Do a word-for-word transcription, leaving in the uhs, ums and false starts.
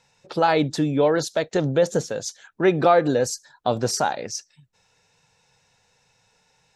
applied to your respective businesses, regardless of the size.